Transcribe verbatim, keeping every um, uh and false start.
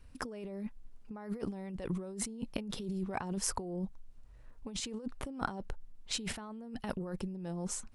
A week later, Margaret learned that Rosie and Katie were out of school. When she looked them up, she found them at work in the mills.